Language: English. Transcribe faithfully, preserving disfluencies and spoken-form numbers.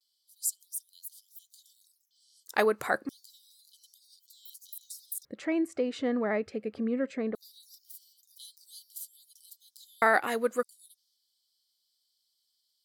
I would park the train station where I take a commuter train to or I would record